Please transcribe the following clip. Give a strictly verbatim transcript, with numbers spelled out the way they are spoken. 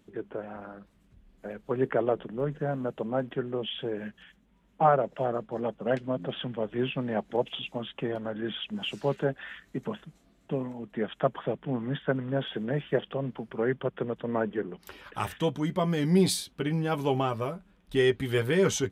για τα ε, πολύ καλά του λόγια. Με τον Άγγελο σε πάρα πάρα πολλά πράγματα συμβαδίζουν οι απόψεις μας και οι αναλύσεις μας. Οπότε υποθέτω ότι αυτά που θα πούμε εμείς θα είναι μια συνέχεια αυτών που προείπατε με τον Άγγελο. Αυτό που είπαμε εμείς πριν μια εβδομάδα και επιβεβαίωσε